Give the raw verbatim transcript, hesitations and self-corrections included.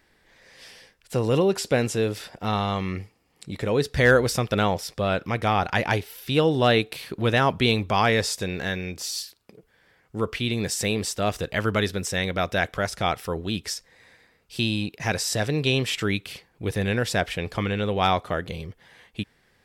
It's a little expensive. Um, you could always pair it with something else, but my God, I, I feel like without being biased and, and repeating the same stuff that everybody's been saying about Dak Prescott for weeks, he had a seven game streak with an interception coming into the wild card game. He